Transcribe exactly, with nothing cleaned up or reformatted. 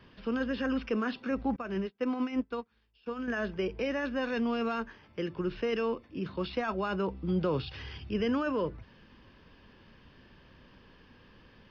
Las zonas de salud que más preocupan en este momento son las de Eras de Renueva, El Crucero y José Aguado dos. Y de nuevo,